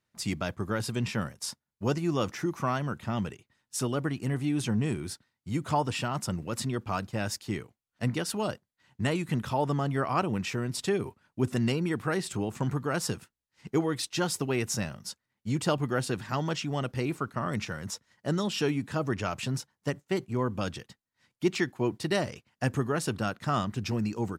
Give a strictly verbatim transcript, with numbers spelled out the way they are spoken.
To you by Progressive Insurance. Whether you love true crime or comedy, celebrity interviews or news, you call the shots on what's in your podcast queue. And guess what? Now you can call them on your auto insurance too with the Name Your Price tool from Progressive. It works just the way it sounds. You tell Progressive how much you want to pay for car insurance, and they'll show you coverage options that fit your budget. Get your quote today at progressive dot com to join the over